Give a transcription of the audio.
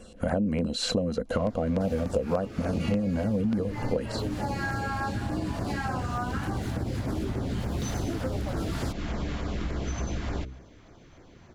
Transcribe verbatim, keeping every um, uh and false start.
I hadn't been as slow as a cop, I might have the right man here now in your place.